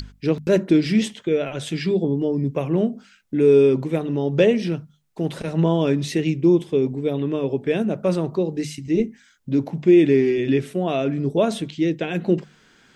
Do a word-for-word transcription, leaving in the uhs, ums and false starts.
Je regrette juste qu'à ce jour, au moment où nous parlons, le gouvernement belge, contrairement à une série d'autres gouvernements européens, n'a pas encore décidé de couper les, les fonds à l'UNRWA, ce qui est incompréhensible